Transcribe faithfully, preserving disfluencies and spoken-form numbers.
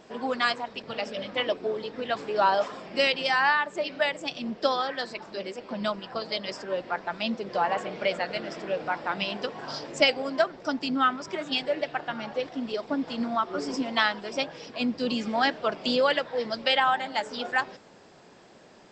alguna desarticulación entre lo público y lo privado debería darse y verse en todos los sectores económicos de nuestro departamento, en todas las empresas de nuestro departamento. Segundo, continuamos creciendo, el departamento del Quindío continúa posicionándose en turismo deportivo, lo pudimos ver ahora en la cifra.